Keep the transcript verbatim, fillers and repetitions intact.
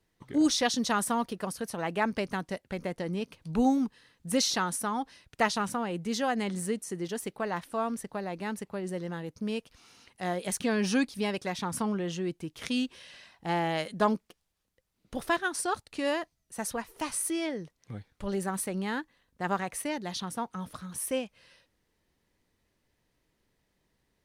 Okay. Ou je cherche une chanson qui est construite sur la gamme pentatonique. Boum, dix chansons. Puis ta chanson est déjà analysée. Tu sais déjà c'est quoi la forme, c'est quoi la gamme, c'est quoi les éléments rythmiques. Euh, est-ce qu'il y a un jeu qui vient avec la chanson où le jeu est écrit? Euh, donc, pour faire en sorte que ça soit facile oui. pour les enseignants d'avoir accès à de la chanson en français.